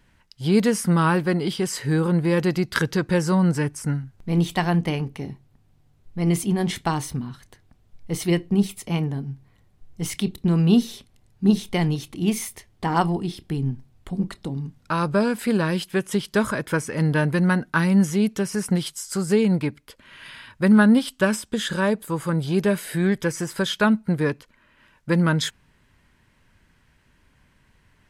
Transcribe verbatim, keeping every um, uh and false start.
Jedes Mal, wenn ich es hören werde, die dritte Person setzen. Wenn ich daran denke, wenn es Ihnen Spaß macht. Es wird nichts ändern. Es gibt nur mich, mich, der nicht ist, da, wo ich bin. Punktum. Aber vielleicht wird sich doch etwas ändern, wenn man einsieht, dass es nichts zu sehen gibt. Wenn man nicht das beschreibt, wovon jeder fühlt, dass es verstanden wird. Wenn man